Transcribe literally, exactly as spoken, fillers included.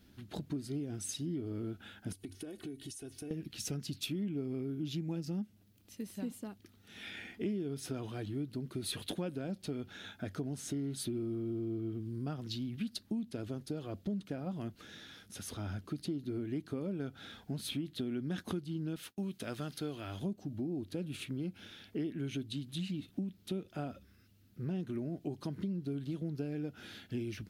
Vous proposez ainsi euh, un spectacle qui, qui s'intitule euh, J moins un. C'est ça. C'est ça. Et euh, ça aura lieu donc sur trois dates, euh, à commencer ce mardi huit août à vingt heures à Pont-de-Car. Ça sera à côté de l'école. Ensuite, le mercredi neuf août à vingt heures à Recoubeau, au Tas du Fumier. Et le jeudi dix août à Minglon, au camping de l'Hirondelle. Et je